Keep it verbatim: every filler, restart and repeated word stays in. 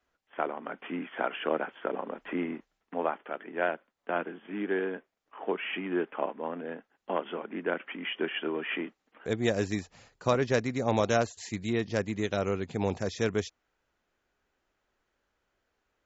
سلامتی، سرشار از سلامتی، موفقیت در زیر خورشید تابان آزادی در پیش داشته باشید. ابی عزیز، کار جدیدی آماده است، سی دی جدیدی قراره که منتشر بشه.